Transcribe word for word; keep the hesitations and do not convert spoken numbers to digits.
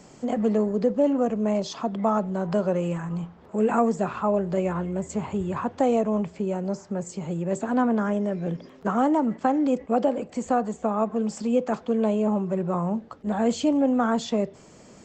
نقبل بالورماش حد بعضنا دغري يعني، والأوزع حول ضياع المسيحية حتى يرون فيها نص مسيحية. بس أنا من عين نبل العالم فلت، وضع الاقتصادي صعب، والمصرية تاخدوا لنا إياهم بالبنك، عايشين من معاشات.